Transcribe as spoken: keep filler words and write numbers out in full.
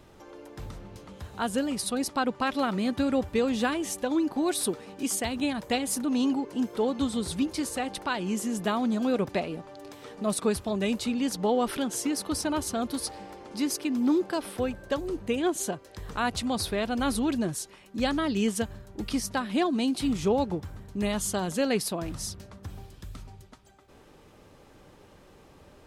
As eleições para o Parlamento Europeu já estão em curso e seguem até esse domingo em todos os vinte e sete países da União Europeia. Nosso correspondente em Lisboa, Francisco Sena Santos, diz que nunca foi tão intensa a atmosfera nas urnas e analisa o que está realmente em jogo nessas eleições.